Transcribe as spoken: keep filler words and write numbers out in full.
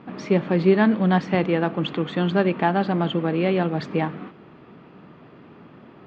S'hi afegiren una sèrie de construccions dedicades a masoveria i al bestiar.